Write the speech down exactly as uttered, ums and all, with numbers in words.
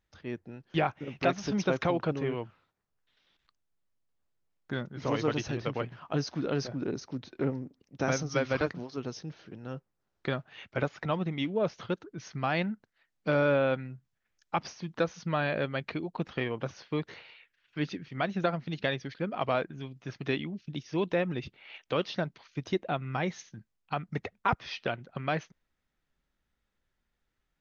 treten. Ja, das ist für mich das K O-Kriterium. Ja, wo soll das halt hinführen? Alles gut, alles ja. gut, alles gut. Ähm, da weil, ist also weil, weil Frage, das, wo soll das hinführen, ne? Genau, weil das genau mit dem E U-Austritt ist mein ähm, absolut, das ist mein, mein K O-Kriterium. Das ist für, für, für manche Sachen finde ich gar nicht so schlimm, aber so das mit der E U finde ich so dämlich. Deutschland profitiert am meisten, am, mit Abstand am meisten